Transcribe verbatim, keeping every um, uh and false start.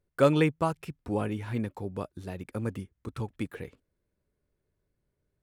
ꯀꯪꯂꯩꯄꯥꯛꯀꯤ ꯄꯨꯋꯥꯔꯤ ꯍꯥꯏꯅ ꯀꯧꯕ ꯂꯥꯏꯔꯤꯛ ꯑꯃꯗꯤ ꯄꯨꯊꯣꯛꯄꯤꯈ꯭ꯔꯦ꯫